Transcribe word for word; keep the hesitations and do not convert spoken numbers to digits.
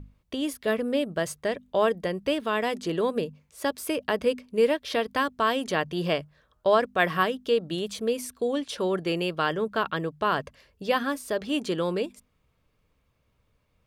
छत्तीसगढ़ में बस्तर और दंतेवाड़ा जिलों में सबसे अधिक निरक्षरता पाई जाती है और पढ़ाई के बीच में स्कूल छोड़ देने वालों का अनुपात यहाँ सभी जिलों में